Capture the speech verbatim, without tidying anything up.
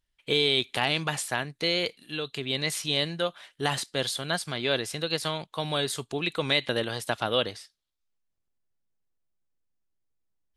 Eh, caen bastante lo que viene siendo las personas mayores. Siento que son como el, su público meta de los estafadores.